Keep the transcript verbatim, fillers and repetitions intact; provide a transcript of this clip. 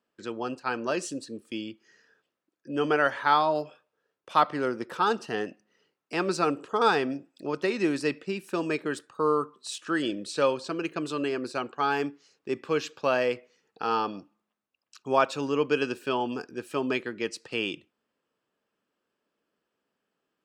There's a one-time licensing fee. No matter how popular the content, Amazon Prime, what they do is they pay filmmakers per stream. So somebody comes on to Amazon Prime, they push play, um, watch a little bit of the film, the filmmaker gets paid.